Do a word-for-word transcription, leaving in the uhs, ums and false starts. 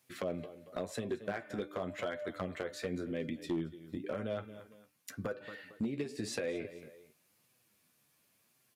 refund. I'll send it back to the contract. The contract sends it maybe to the owner. But needless to say,